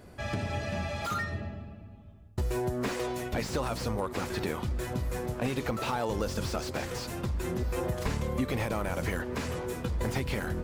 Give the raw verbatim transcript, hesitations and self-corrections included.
I still have some work left to do. I need to compile a list of suspects. You can head on out of here. And take care.